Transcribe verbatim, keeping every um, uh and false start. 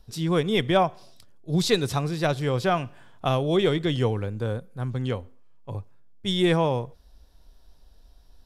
机会，你也不要无限的尝试下去哦。像呃，我有一个友人的男朋友哦，毕业后